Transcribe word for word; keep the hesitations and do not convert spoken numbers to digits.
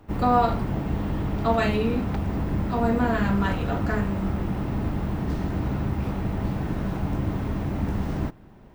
ก็เอาไว้เอาไว้มาใหม่แล้วกัน